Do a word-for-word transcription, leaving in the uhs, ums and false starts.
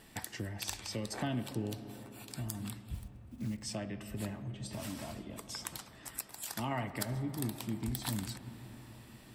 dress. So it's kind of cool. Um, I'm excited for that. We just haven't got it yet. So. All right, guys, we believe these ones.